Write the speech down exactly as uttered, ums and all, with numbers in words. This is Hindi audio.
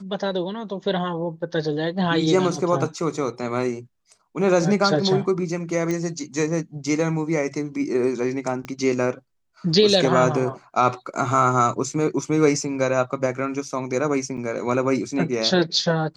बता दोगे ना तो फिर हाँ वो पता चल जाएगा कि हाँ ये बीजीएम गाना उसके बहुत था। अच्छे अच्छे होते हैं भाई। उन्हें अच्छा रजनीकांत की मूवी अच्छा। को बीजीएम किया है, जैसे जैसे जेलर मूवी आई थी बी- रजनीकांत की जेलर। जेलर, उसके हाँ बाद हाँ हाँ। आप, हाँ हाँ, उसमें उसमें भी वही सिंगर है, आपका बैकग्राउंड जो सॉन्ग दे रहा है वही सिंगर है, मतलब वही उसने किया है। अच्छा अच्छा।